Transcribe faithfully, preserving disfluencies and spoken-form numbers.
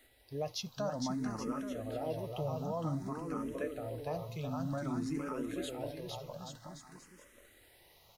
La città romagnola ha avuto un ruolo importante anche in numerosi altri sport.